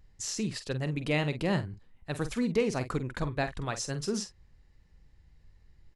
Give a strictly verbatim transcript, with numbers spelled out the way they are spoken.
It ceased and then began again, and for three days I couldn't come back to my senses.